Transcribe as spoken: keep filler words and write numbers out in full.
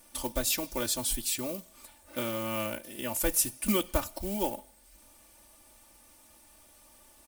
notre passion pour la science-fiction. Euh, et en fait, c'est tout notre parcours